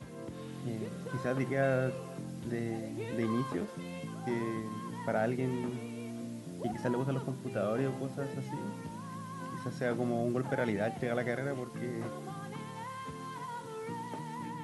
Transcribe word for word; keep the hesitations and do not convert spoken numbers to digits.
Eh, quizás diría de, de inicios, que para alguien que quizás le gustan los computadores o cosas así, quizás sea como un golpe de realidad llegar a la carrera porque